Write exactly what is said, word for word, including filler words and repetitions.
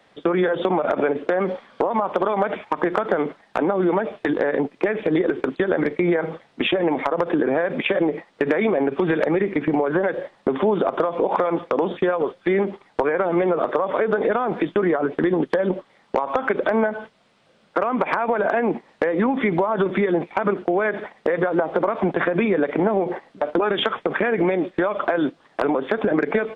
سوريا ثم افغانستان، وهم اعتبروه ماتيس حقيقه انه يمثل انتكاسه للاستراتيجيه الامريكيه بشان محاربه الارهاب، بشان تدعيم النفوذ الامريكي في موازنه نفوذ اطراف اخرى مثل روسيا والصين وغيرها من الاطراف، ايضا ايران في سوريا على سبيل المثال. واعتقد ان ترامب حاول ان يوفي بوعده في الانسحاب القوات باعتبارات انتخابيه، لكنه باعتباره شخص خارج من سياق المؤسسات الامريكيه